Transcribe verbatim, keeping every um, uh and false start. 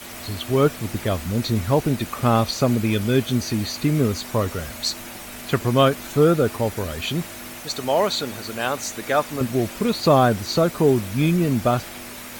has worked with the government in helping to craft some of the emergency stimulus programs. To promote further cooperation, Mister Morrison has announced the government will put aside the so-called union bus